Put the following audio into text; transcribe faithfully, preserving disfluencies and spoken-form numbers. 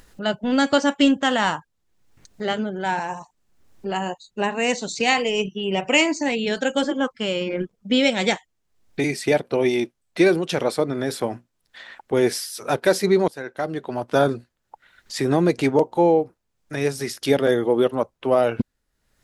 La- una cosa pinta la, la, la- la- las redes sociales y la prensa y otra cosa es lo que viven allá. Sí, cierto, y tienes mucha razón en eso. Pues acá sí vimos el cambio como tal. Si no me equivoco, es de izquierda el gobierno actual.